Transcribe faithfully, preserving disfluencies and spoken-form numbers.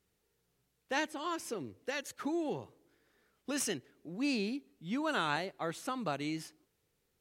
That's awesome. That's cool. Listen, we, you and I, are somebody's